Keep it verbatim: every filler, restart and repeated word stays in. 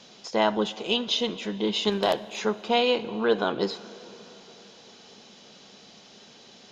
established ancient tradition that trochaic rhythm is